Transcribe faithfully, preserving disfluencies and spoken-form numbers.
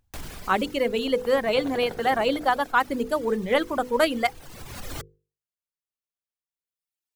அடிக்கிற வெயிலுக்கு ரயில் நிலையத்துல ரயிலுக்காக காத்து நிக்க ஒரு நிழல் கூட கூட இல்ல.